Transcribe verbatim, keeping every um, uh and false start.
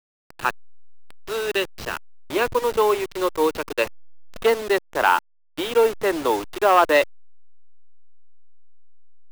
普通列車都城行きの到着です。危険ですから黄色い線の内側で